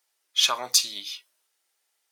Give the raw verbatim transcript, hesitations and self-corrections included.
Charentilly.